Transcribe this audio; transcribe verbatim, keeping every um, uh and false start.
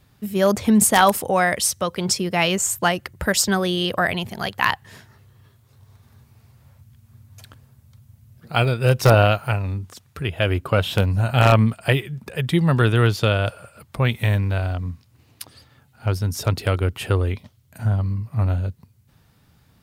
revealed himself or spoken to you guys, like, personally or anything like that? I don't, that's a, I don't, it's a pretty heavy question. Um, I I do remember there was a point in, um, I was in Santiago, Chile, um, on a